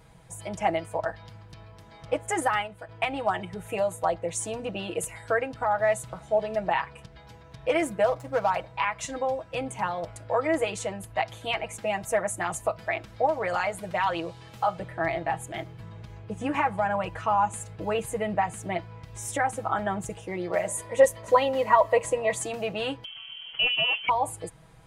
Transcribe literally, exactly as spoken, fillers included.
it's intended for. It's designed for anyone who feels like their C M D B is hurting progress or holding them back. It is built to provide actionable intel to organizations that can't expand ServiceNow's footprint or realize the value of the current investment. If you have runaway cost, wasted investment, stress of unknown security risks, or just plain need help fixing your C M D B, Pulse is